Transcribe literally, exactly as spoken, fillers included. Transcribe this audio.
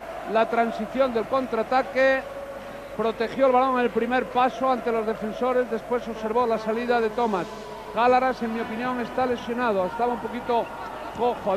la transición del contraataque, protegió el balón en el primer paso ante los defensores, después observó la salida de Thomas. Gallarás, en mi opinión, está lesionado, estaba un poquito cojo.